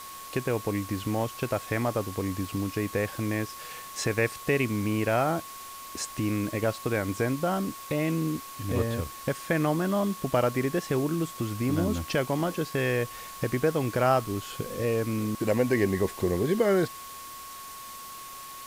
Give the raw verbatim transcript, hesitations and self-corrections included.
και ο πολιτισμός και τα θέματα του πολιτισμού και οι τέχνες σε δεύτερη μοίρα στην εκάστοτε ατζέντα είναι ε, φαινόμενο που παρατηρείται σε όλους τους δήμους, ναι, ναι. και ακόμα και σε επίπεδο κράτους. Ε, να μην το γενικόφκω όμως είπαμε.